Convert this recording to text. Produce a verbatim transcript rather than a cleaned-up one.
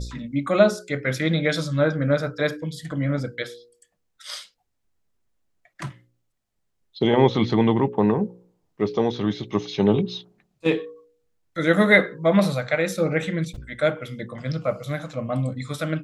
silvícolas que perciben ingresos anuales menores a tres punto cinco millones de pesos. Seríamos el segundo grupo, ¿no? Prestamos servicios profesionales. Sí. Pues yo creo que vamos a sacar eso, régimen simplificado de confianza para personas que te lo mando. Y justamente